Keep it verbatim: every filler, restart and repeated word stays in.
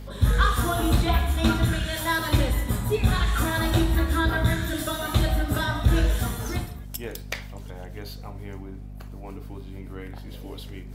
Yes, okay, I guess I'm here with the wonderful Jean Grae. She's forced me